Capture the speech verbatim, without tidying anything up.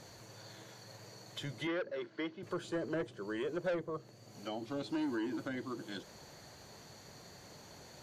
To get a fifty percent mixture, read it in the paper. Don't trust me, read it in the paper. It's